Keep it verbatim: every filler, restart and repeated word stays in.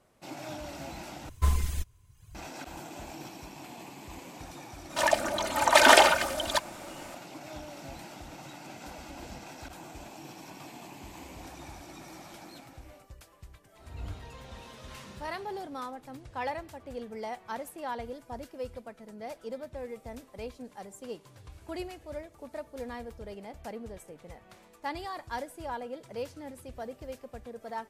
பெரம்பலூர் மாவட்டம் களரம்பட்டியில் உள்ள அரிசி ஆலையில் பதுக்கி வைக்கப்பட்டிருந்த இருபத்தேழு டன் ரேஷன் அரிசியை குடிமைப்பொருள் குற்றப்புலனாய்வு துறையினர் பறிமுதல் செய்தனர். தனியார் அரிசி ஆலையில் ரேஷன் அரிசி பதுக்கி வைக்கப்பட்டிருப்பதாக